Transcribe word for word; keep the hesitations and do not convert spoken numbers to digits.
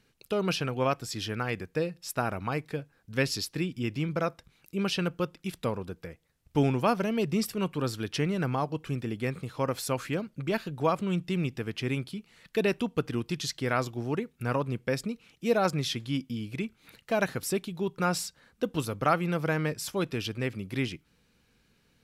Той имаше на главата си жена и дете, стара майка, две сестри и един брат, имаше на път и второ дете. По онова време единственото развлечение на малкото интелигентни хора в София бяха главно интимните вечеринки, където патриотически разговори, народни песни и разни шеги и игри караха всеки го от нас да позабрави на време своите ежедневни грижи.